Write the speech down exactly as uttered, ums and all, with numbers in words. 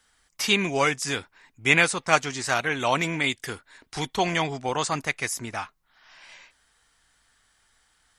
팀 월즈, 미네소타 주지사를 러닝메이트, 부통령 후보로 선택했습니다.